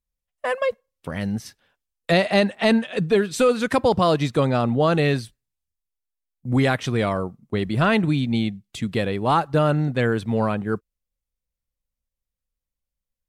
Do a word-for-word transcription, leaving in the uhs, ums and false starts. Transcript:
and my friends. And, and, and there's, so there's a couple apologies going on. One is we actually are way behind. We need to get a lot done. There's more on your